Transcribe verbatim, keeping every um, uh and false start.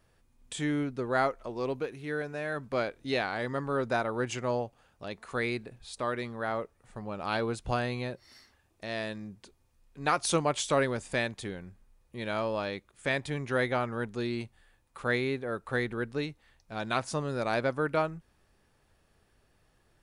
to the route a little bit here and there, but yeah, I remember that original like Kraid starting route from when I was playing it, and not so much starting with Phantoon, you know, like Phantoon, Dragon, Ridley, Kraid or Kraid Ridley, uh, not something that I've ever done.